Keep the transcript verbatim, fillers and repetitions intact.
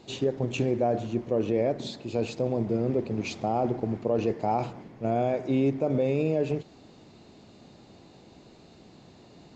a continuidade de projetos que já estão andando aqui no estado, como o Projecar, né? E também a gente